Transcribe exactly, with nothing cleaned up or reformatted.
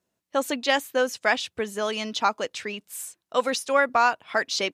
He'll suggest those fresh Brazilian chocolate treats over store-bought, heart-shaped